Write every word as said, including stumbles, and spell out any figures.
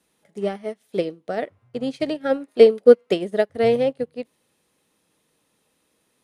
दिया है फ्लेम पर। इनिशियली हम फ्लेम को तेज़ रख रहे हैं क्योंकि